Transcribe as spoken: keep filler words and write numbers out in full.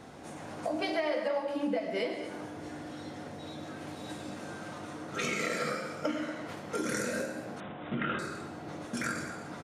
Kupię te The Walking Deady.